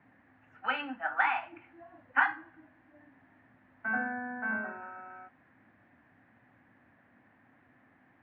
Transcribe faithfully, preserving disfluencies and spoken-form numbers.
Swing the leg. Hup.